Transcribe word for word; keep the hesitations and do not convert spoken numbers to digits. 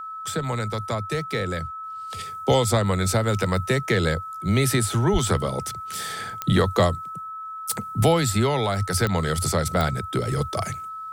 semmoinen tota, tekele, Paul Simonin säveltämä tekele, missis Roosevelt, joka voisi olla ehkä semmoinen, josta saisi väännettyä jotain.